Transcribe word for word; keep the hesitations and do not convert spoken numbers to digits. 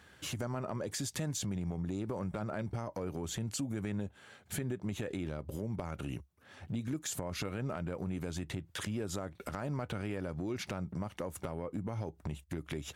Wenn man am Existenzminimum lebe und dann ein paar Euros hinzugewinne, findet Michaela Brom-Badri. Die Glücksforscherin an der Universität Trier sagt, rein materieller Wohlstand macht auf Dauer überhaupt nicht glücklich.